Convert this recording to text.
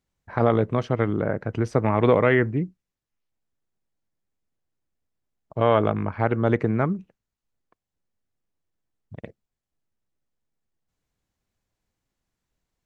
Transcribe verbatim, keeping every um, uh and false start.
الحلقة ال اتناشر اللي كانت لسه معروضة قريب دي. اه، لما حارب ملك النمل.